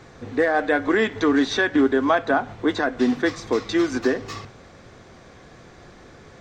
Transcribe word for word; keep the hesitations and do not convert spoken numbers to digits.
They had agreed to reschedule the matter, which had been fixed for Tuesday,